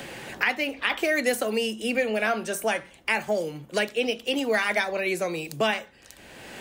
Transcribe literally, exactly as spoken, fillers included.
I think I carry this on me even when I'm just like at home, like any, anywhere I got one of these on me. But